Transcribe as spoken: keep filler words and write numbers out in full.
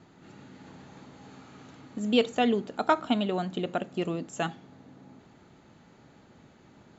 сбер салют а как хамелеон телепортируется